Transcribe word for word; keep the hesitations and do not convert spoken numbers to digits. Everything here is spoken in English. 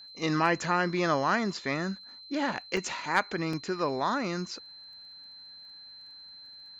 in my time being a Lions fan, yeah, it's happening to the Lions.